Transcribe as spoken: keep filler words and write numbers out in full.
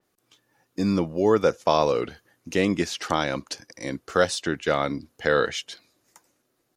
In the war that followed, Genghis triumphed and Prester John perished.